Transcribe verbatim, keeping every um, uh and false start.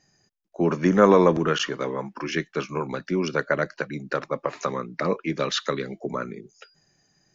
Coordina l'elaboració d'avantprojectes normatius de caràcter interdepartamental i dels que li encomanin.